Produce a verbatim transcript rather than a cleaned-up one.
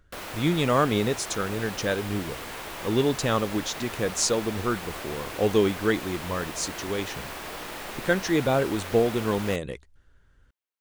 The Union Army in its turn entered Chattanooga, a little town of which Dick had seldom heard before, although he greatly admired its situation. The country about it was bold and romantic.